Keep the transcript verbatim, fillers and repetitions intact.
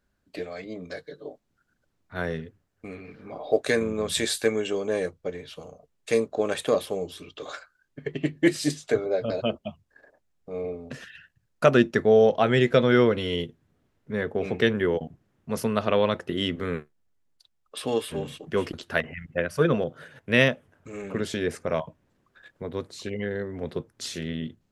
っていうのはいいんだけど、はい。うん、まあ、保険のシステム上ね、やっぱりその健康な人は損をするとかいうシステムだから、うん、かといって、こう、アメリカのように、ね、こう、保うん、険料、まあ、そんな払わなくていい分、そうそうそう病気そ大変みたいな、そういうのもね、う、うん、苦しいですから、まあ、どっちもどっち